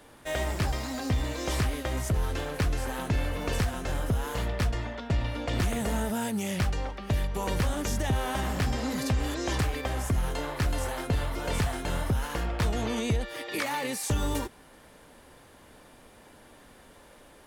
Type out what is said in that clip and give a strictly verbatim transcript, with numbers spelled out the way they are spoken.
Милование, повод ждать. Я рисую